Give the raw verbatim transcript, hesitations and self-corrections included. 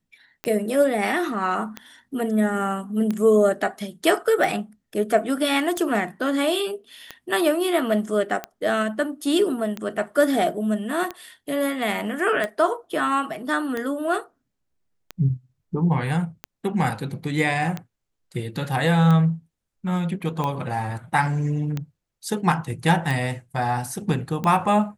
Kiểu như là họ mình ờ, mình vừa tập thể chất các bạn, kiểu tập yoga nói chung là tôi thấy nó giống như là mình vừa tập ờ, tâm trí của mình vừa tập cơ thể của mình á, cho nên là nó rất là tốt cho bản thân mình luôn á. Ừ, đúng rồi á. Lúc mà tôi tập tôi á thì tôi thấy ờ, nó giúp cho tôi gọi là tăng sức mạnh thể chất này và sức bền cơ bắp á.